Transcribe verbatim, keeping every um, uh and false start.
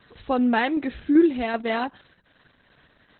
von meinem Gefühl her wäre